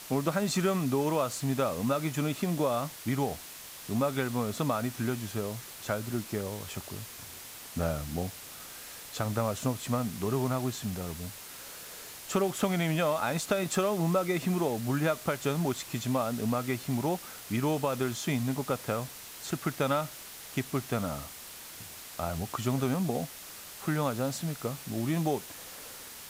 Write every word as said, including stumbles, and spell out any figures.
오늘도 한시름 놓으러 왔습니다. 음악이 주는 힘과 위로 음악 앨범에서 많이 들려주세요. 잘 들을게요 하셨고요. 네, 뭐 장담할 수는 없지만 노력은 하고 있습니다, 여러분. 초록송이님은요, 아인슈타인처럼 음악의 힘으로 물리학 발전은 못 시키지만 음악의 힘으로 위로받을 수 있는 것 같아요. 슬플 때나 기쁠 때나. 아, 뭐 그 정도면 뭐 훌륭하지 않습니까? 뭐 우리는 뭐